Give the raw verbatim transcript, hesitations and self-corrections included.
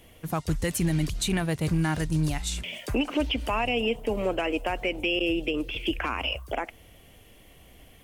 Facultății de Medicină Veterinară din Iași. Microchiparea este o modalitate de identificare. Practic,